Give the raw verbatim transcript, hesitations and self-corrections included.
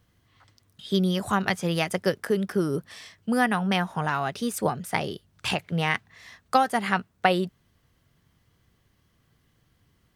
ทีนี้ความอัจฉริยะจะเกิดขึ้นคือเมื่อน้องแมวของเราอ่ะที่สวมใส่แท็กเนี้ยก็จะทำไป